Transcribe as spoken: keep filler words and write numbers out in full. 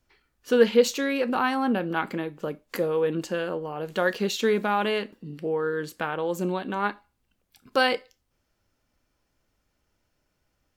So the history of the island, I'm not going to like go into a lot of dark history about it, wars, battles, and whatnot. But